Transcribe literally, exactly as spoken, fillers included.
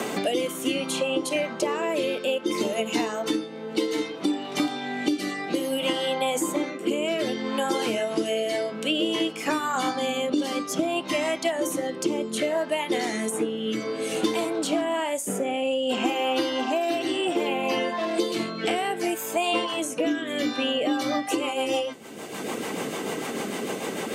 but if you change your diet, it could help. Moodiness and paranoia will be common, but take a dose of tetrabenazine and just say, hey, hey, hey, everything is gonna be okay.